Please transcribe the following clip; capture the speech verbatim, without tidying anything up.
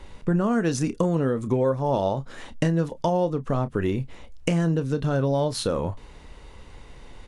Bernard is the owner of Gore Hall, and of all the property, and of the title also.